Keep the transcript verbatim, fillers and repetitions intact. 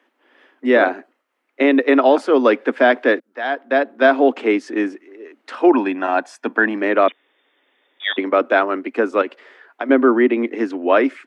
Yeah. But, and and also like the fact that that, that that whole case is totally nuts, the Bernie Madoff thing about that one, because like I remember reading his wife